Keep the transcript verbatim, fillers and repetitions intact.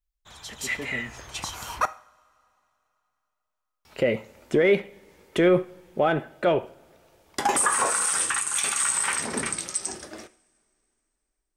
Chickens. Okay, three, two, one, go.